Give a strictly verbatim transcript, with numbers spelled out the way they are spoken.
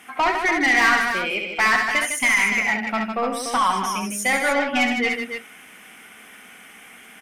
Apart from Marathi, Bhatta sang and composed songs in several Hindu